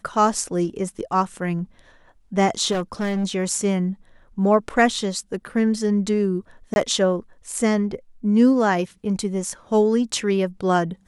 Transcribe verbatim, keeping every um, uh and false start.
costly is the offering that shall cleanse your sin, more precious the crimson dew that shall send new life into this holy tree of blood.